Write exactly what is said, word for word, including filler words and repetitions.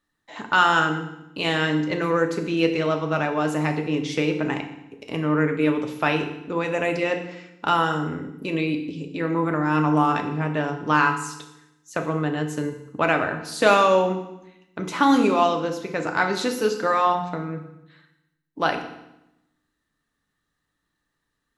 Um, and in order to be at the level that I was, I had to be in shape, and I, in order to be able to fight the way that I did, um, you know, you, you're moving around a lot, and you had to last several minutes and whatever. So I'm telling you all of this because I was just this girl from like